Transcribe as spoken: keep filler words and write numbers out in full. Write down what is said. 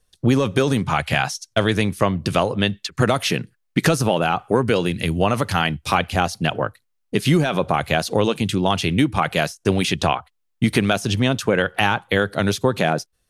We love building podcasts, everything from development to production. Because of all that, we're building a one-of-a-kind podcast network. If you have a podcast or looking to launch a new podcast, then we should talk. You can message me on Twitter at Eric underscore Kaz,